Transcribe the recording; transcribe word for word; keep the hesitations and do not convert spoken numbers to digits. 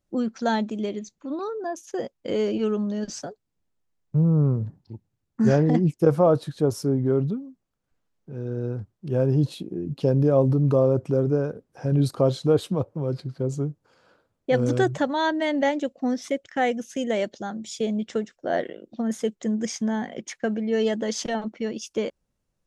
uykular dileriz. Bunu nasıl e, yorumluyorsun? Hmm. Yani ilk defa açıkçası gördüm. Ee, yani hiç kendi aldığım davetlerde henüz karşılaşmadım açıkçası. Ya bu Ee, da tamamen bence konsept kaygısıyla yapılan bir şey. Yani çocuklar konseptin dışına çıkabiliyor ya da şey yapıyor işte